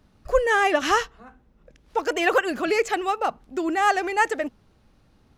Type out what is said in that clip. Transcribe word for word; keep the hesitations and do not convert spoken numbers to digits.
คุณนายเหรอคะปกติแล้วคนอื่นเขาเรียกฉันว่าแบบดูหน้าแล้วไม่น่าจะเป็น